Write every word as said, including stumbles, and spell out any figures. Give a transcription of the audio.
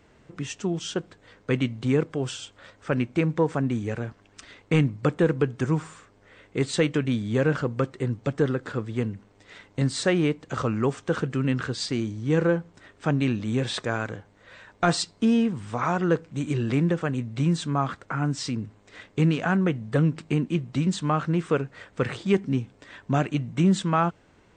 op die stoel sit by die deurpos van die tempel van die Here, en bitter bedroef het sy tot die Here gebid en bitterlik geween. En sy het 'n gelofte gedoen en gesê, Here van die leerskare, as U waarlik die ellende van U diensmaagd aansien, en U aan my dink, en U diensmaagd nie ver, vergeet nie, maar U diensmaagd